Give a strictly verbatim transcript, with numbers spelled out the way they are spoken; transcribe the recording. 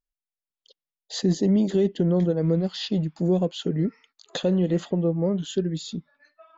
Ces émigrés tenant de la monarchie et du pouvoir absolu craignent l'effondrement de celui-ci.